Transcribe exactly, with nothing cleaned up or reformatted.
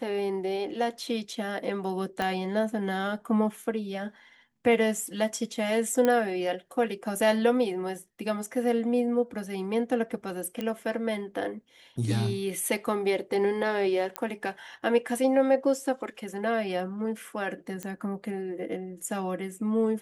Se vende la chicha en Bogotá y en la zona como fría, pero es, la chicha es una bebida alcohólica, o sea, es lo mismo, es, digamos que es el mismo procedimiento, lo que pasa es que lo fermentan Ya. y se convierte en una bebida alcohólica. A mí casi no me gusta porque es una bebida muy fuerte, o sea, como que el, el sabor es muy